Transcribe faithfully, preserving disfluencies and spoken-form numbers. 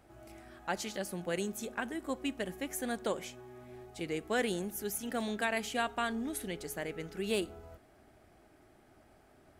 Aceștia sunt părinții a doi copii perfect sănătoși. Cei doi părinți susțin că mâncarea și apa nu sunt necesare pentru ei.